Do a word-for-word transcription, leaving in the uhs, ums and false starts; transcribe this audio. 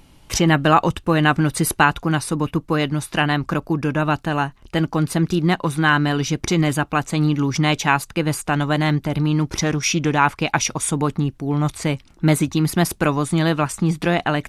Křina byla odpojena v noci z pátku na sobotu po jednostranném kroku dodavatele. Ten koncem týdne oznámil, že při nezaplacení dlužné částky ve stanoveném termínu přeruší dodávky až o sobotní půlnoci. Mezitím jsme zprovoznili vlastní zdroje elektřiny